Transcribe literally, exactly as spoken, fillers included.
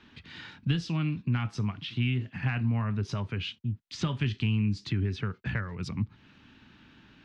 This one, not so much. He had more of the selfish, selfish gains to his her- heroism.